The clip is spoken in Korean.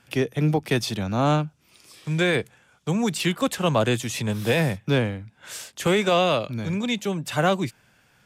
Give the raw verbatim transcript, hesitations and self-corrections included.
행복해지려나. 근데 너무 질 것처럼 말해주시는데 네. 저희가 네. 은근히 좀 잘하고 있...